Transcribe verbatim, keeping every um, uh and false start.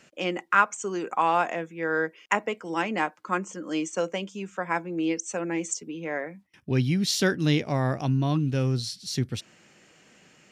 in absolute awe of your epic lineup constantly. So thank you for having me. It's so nice to be here. Well, you certainly are among those superstars.